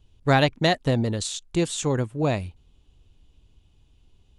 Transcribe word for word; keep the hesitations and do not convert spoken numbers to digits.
Braddock met them in a stiff sort of way.